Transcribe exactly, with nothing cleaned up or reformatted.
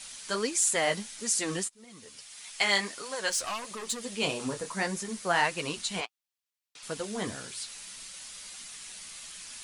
The least said, the soonest mended. And let us all go to the game with a crimson flag in each hand for the winners.